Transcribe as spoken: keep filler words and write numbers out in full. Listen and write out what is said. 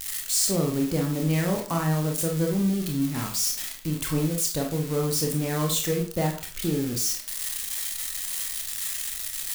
slowly down the narrow aisle of the little meeting house between its double rows of narrow, straight-backed pews.